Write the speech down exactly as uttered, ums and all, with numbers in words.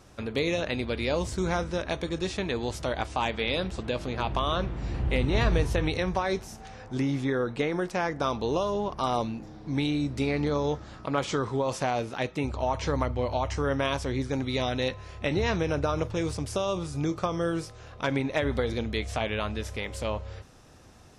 on the beta. Anybody else who has the Epic Edition, it will start at five A M so definitely hop on. And yeah, man, send me invites. Leave your gamer tag down below. Um, me, Daniel, I'm not sure who else has. I think Ultra, my boy Ultra Master, he's gonna be on it. And yeah, man, I'm down to play with some subs, newcomers. I mean, everybody's gonna be excited on this game. So